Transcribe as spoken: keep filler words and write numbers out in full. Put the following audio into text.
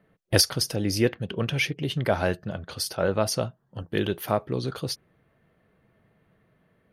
Es kristallisiert mit unterschiedlichen Gehalten an Kristallwasser und bildet farblose Kristalle.